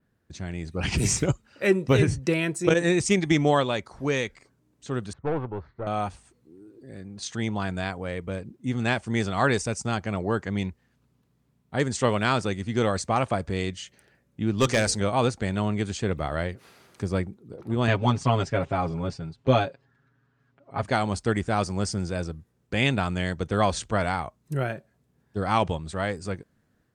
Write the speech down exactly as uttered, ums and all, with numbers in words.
the Chinese, but I guess so. And, but and dancing. But it seemed to be more like quick, sort of disposable stuff and streamlined that way. But even that for me as an artist, that's not going to work. I mean, I even struggle now. It's like if you go to our Spotify page, you would look at us and go, oh, this band no one gives a shit about, right? Because like we only have one song that's got a thousand listens, but I've got almost thirty thousand listens as a band on there, but they're all spread out. Right. They're albums, right? It's like